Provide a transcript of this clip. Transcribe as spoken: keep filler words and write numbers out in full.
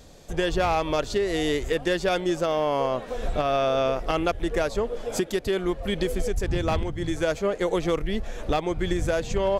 Déjà marché et est déjà mise en, euh, en application. Ce qui était le plus difficile, c'était la mobilisation. Et aujourd'hui, la mobilisation